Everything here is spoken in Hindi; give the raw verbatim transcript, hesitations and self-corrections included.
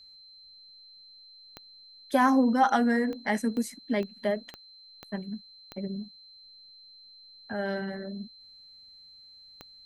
क्या होगा अगर ऐसा कुछ लाइक दैट।